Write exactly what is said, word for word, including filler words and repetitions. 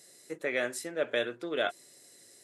Esta canción de apertura.